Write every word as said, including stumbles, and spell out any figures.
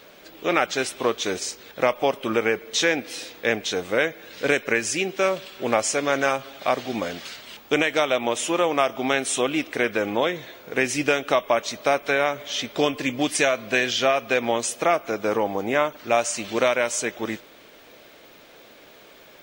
În acest proces, raportul recent M C V reprezintă un asemenea argument. În egală măsură, un argument solid, credem noi, rezidă în capacitatea și contribuția deja demonstrată de România la asigurarea securității.